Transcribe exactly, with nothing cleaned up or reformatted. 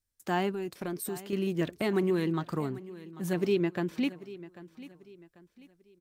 отстаивает французский лидер Эммануэль Макрон. За время конфликта